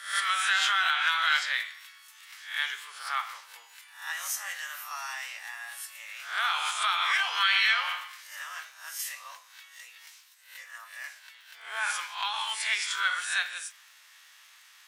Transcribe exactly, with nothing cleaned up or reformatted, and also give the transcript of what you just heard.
Mustache ride, I'm not gonna take. Andrew Fufutako. I also identify as gay. Oh, fuck, we don't want you. You know, I'm, I'm single. Getting out there. You have some awful taste whoever sent this